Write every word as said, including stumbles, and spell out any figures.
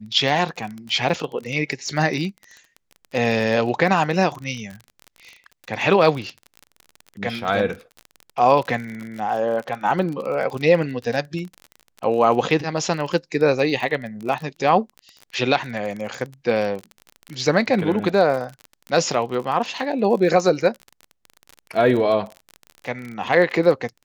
جار كان مش عارف الاغنيه دي كانت اسمها ايه. آه وكان عاملها اغنيه، كان حلو قوي. مش كان كان عارف. اه كان ع- كان عامل اغنيه من متنبي، او او واخدها مثلا، واخد كده زي حاجه من اللحن بتاعه، مش اللحن يعني، خد. مش زمان كان بيقولوا كلمات. كده نسرة، وما اعرفش حاجه اللي هو بيغزل ده. ايوه اه. كان حاجه كده، كانت